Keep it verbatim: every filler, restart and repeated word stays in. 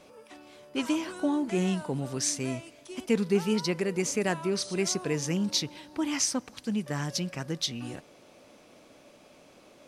Viver com alguém como você é ter o dever de agradecer a Deus por esse presente, por essa oportunidade em cada dia.